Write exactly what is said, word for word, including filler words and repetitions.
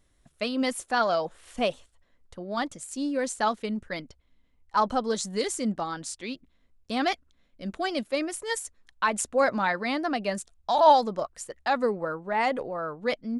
famous fellow, faith, to want to see yourself in print. I'll publish this in Bond Street. Damn it, in point of famousness, I'd sport my random against all the books that ever were read or written